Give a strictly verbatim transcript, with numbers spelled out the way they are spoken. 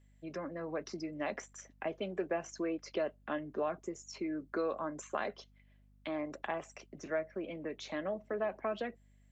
you don't know what to do next, I think the best way to get unblocked is to go on Slack and ask directly in the channel for that project.